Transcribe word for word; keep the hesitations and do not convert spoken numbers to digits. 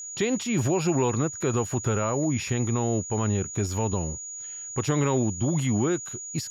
Cięci włożył lornetkę do futerału i sięgnął po manierkę z wodą. Pociągnął długi łyk i